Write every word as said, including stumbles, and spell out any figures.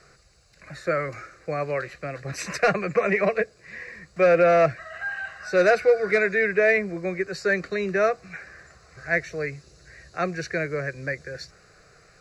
So, well, I've already spent a bunch of time and money on it. But, uh, so that's what we're going to do today. We're going to get this thing cleaned up. Actually, I'm just going to go ahead and make this.